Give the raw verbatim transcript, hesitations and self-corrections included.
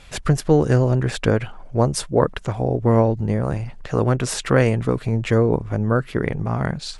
This principle ill understood once warped the whole world nearly, till it went astray invoking Jove and Mercury and Mars.